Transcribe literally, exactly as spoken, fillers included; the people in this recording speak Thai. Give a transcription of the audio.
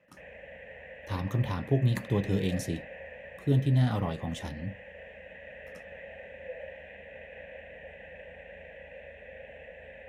ถามคำถามพวกนี้กับตัวเธอเองสิเพื่อนที่น่าอร่อยของฉัน